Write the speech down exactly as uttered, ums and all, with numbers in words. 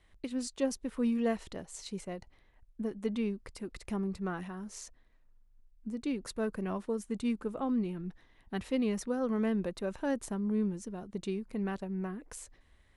"It was just before you left us," she said, "that the Duke took to coming to my house. The Duke spoken of was the Duke of Omnium, and Phineas well remembered to have heard some rumours about the Duke and Madame Max.